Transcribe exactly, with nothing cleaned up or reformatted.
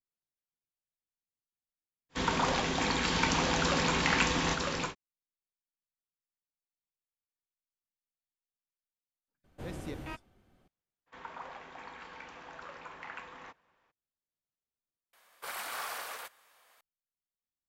Es cierto.